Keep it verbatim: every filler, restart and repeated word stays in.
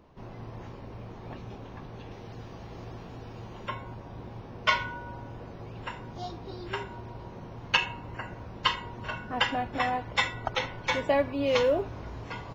Knock, knock, knock. Here's our view.